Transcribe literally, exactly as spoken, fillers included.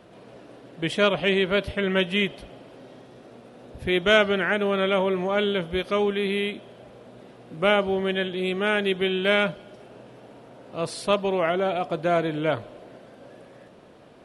بشرحه فتح المجيد في باب عنون له المؤلف بقوله: باب من الإيمان بالله الصبر على أقدار الله.